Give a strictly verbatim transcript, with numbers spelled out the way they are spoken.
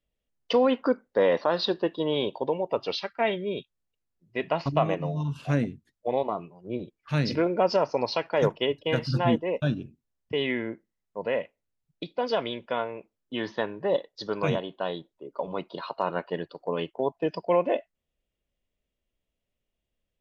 教育って最終的に子供たちを社会にで出あすための、あ、なんか、はい。ものなのに、自はい。分がじゃあその社会を経験しないではい。っていうので、一旦じゃあ民間優先で自分のはい。やりたいっていうか思いっきり働けるところへ行こうっていうところで、